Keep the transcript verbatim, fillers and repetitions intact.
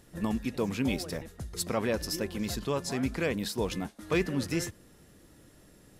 в одном и том же месте. Справляться с такими ситуациями крайне сложно, поэтому здесь